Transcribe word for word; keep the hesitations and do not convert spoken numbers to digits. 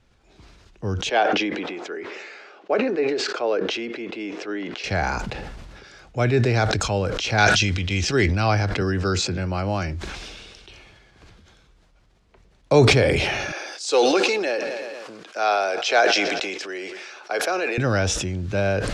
or Chat G P T three. Why didn't they just call it G P T three Chat? Why did they have to call it Chat G P T three? Now I have to reverse it in my mind. Okay, so looking at uh, Chat G P T three, I found it interesting that